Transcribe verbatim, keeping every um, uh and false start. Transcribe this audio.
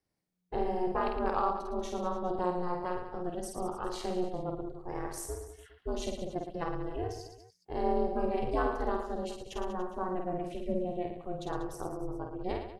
Ee, belki böyle alt boş olan modellerden alırız. O aşağıya dolabını koyarsın. Bu şekilde planlarız. Ee, böyle yan taraflara işte çarraflarla böyle figürleri koyacağımız alan olabilir.